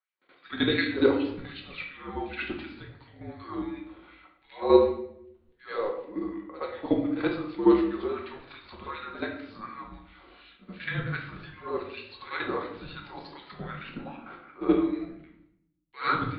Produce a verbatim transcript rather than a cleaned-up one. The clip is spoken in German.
Generell sehr ausgeglichenes Spiel, wenn wir auf die Statistiken gucken. Ähm, war ja, angekommene Pässe zum Beispiel fünfzehn zu drei der sechs, ähm, Fehlpässe siebenundachtzig zu dreiundachtzig, jetzt aus, aus Torsicht immer. Ähm, Ballbesitz